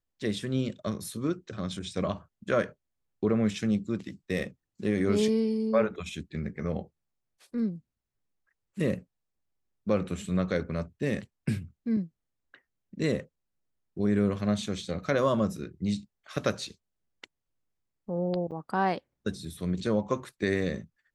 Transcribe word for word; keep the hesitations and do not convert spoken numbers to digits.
じゃあ一緒に遊ぶって話をしたら、あじゃあ俺も一緒に行くって言って、で、よろしく、バルトシュって言うんだけど、うん。で、バルトシュと仲良くなって、うん、で、いろいろ話をしたら、彼はまずにはたち。おー、若い。はたちでそうめっちゃ若くて、